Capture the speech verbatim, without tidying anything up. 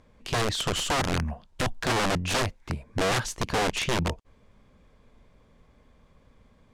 che sussurrano, toccano oggetti, masticano il cibo.